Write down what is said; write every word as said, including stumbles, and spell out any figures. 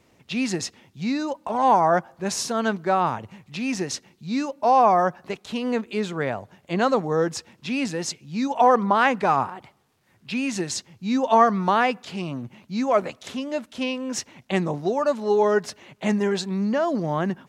Jesus, you are the Son of God. Jesus, you are the King of Israel. In other words, Jesus, you are my God. Jesus, you are my King. You are the King of kings and the Lord of lords, and there is no one